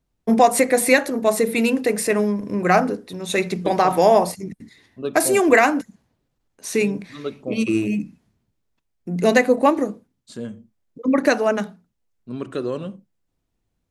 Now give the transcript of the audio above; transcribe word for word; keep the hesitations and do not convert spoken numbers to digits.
Não pode ser cacete, não pode ser fininho, tem que ser um, um grande, não sei, tipo Onde é pão que da com- avó, assim. onde é que Assim, um compro? grande, sim. Sim, onde é que compro? E onde é que eu compro? Sim. No Mercadona. No Mercadona?